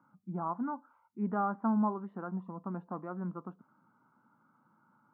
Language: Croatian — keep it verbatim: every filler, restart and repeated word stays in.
javno i da samo malo više razmišljam o tome što objavljam, zato što